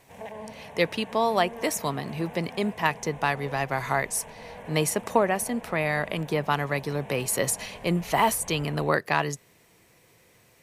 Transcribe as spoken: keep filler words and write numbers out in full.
They're people like this woman who've been impacted by Revive Our Hearts, and they support us in prayer and give on a regular basis, investing in the work God is doing.